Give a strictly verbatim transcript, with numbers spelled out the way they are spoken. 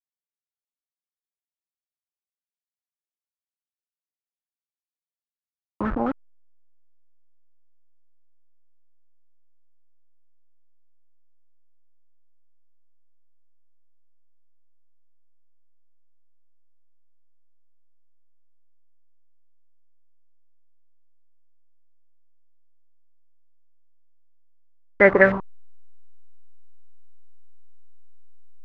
Uh-huh. Te creo.